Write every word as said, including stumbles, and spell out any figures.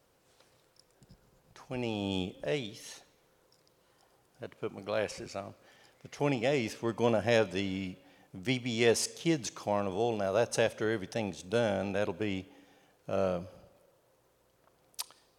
twenty-eighth, I had to put my glasses on. The twenty-eighth, we're going to have the V B S Kids Carnival. Now, that's after everything's done. That'll be uh,